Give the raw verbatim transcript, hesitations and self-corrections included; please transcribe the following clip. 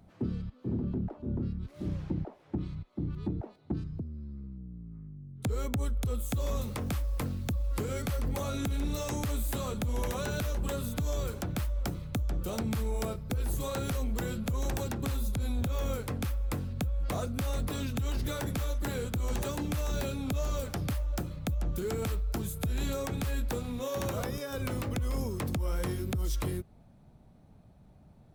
Ты будто сон, ты как малиновый саду, а я простой. Тону опять в своем бреду под простыней. Одна ты ждешь, когда приду, темная ночь. Ты отпусти, я в ней тону. А я люблю твои ножки.